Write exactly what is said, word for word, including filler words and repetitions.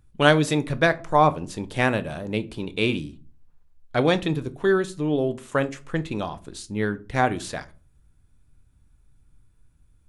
When I was in Quebec province in Canada in eighteen eighty, I went into the queerest little old French printing office near Tadoussac.